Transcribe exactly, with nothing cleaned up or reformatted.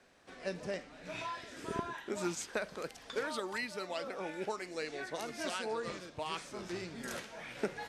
and take. This is there's a reason why there are warning labels on I'm the sides of those boxes. From being here.